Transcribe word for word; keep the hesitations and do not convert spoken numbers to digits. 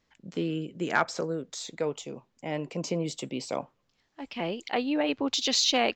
the the absolute go-to and continues to be so. Okay. Are you able to just share